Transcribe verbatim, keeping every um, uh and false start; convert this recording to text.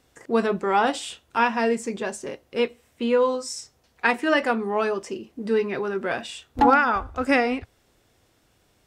with a brush, I highly suggest it. It feels, I feel like I'm royalty doing it with a brush. Wow, okay.